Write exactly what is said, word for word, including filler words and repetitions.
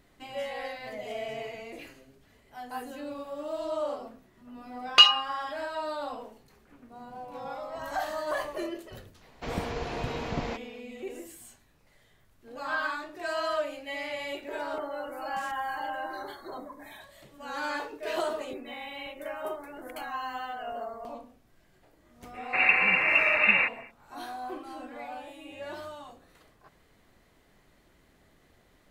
verde, azul, morado, marrón, gris, blanco y negro, rosado, blanco y negro, rosado, amarillo.